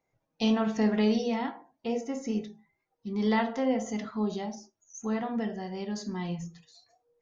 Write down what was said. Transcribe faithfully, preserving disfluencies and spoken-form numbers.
En orfebrería, es decir, en el arte de hacer joyas, fueron verdaderos maestros.